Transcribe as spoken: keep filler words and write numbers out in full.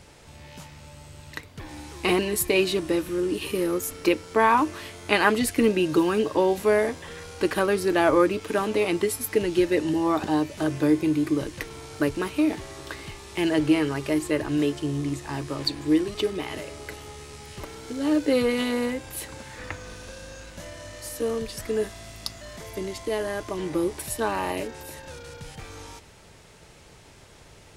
Anastasia Beverly Hills Dip Brow, and I'm just going to be going over the colors that I already put on there, and this is going to give it more of a burgundy look like my hair. And again, like I said, I'm making these eyebrows really dramatic. Love it. So I'm just going to finish that up on both sides.